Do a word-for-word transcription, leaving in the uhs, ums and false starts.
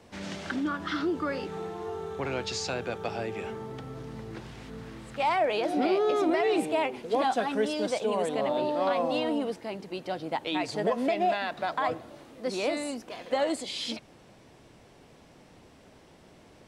I'm not hungry. What did I just say about behaviour? Scary, isn't it? It's very scary. What you know, a I Christmas knew that story, he was going to be. Oh. I knew he was going to be dodgy. That He's character. The minute mad, that one. I, the yes, shoes gave it those.